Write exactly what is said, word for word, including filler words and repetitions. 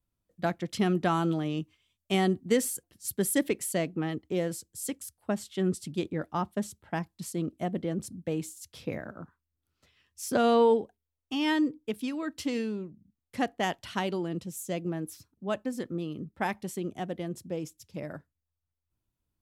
Doctor Tim Donnelly. And this specific segment is six questions to get your office practicing evidence-based care. So, Anne, if you were to cut that title into segments, what does it mean, practicing evidence-based care?